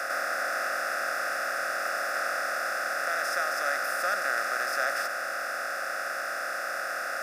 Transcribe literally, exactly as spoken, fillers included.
Kind of sounds like thunder, but it's actually